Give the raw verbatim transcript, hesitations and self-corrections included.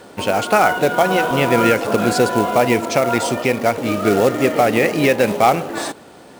Że aż tak. Te panie, nie wiem jaki to był zespół, panie w czarnych sukienkach ich było, dwie panie i jeden pan.